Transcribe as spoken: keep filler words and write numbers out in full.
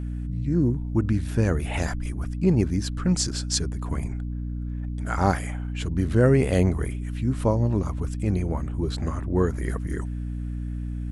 "You would be very happy with any of these princes," said the queen, "and I shall be very angry if you fall in love with anyone who is not worthy of you."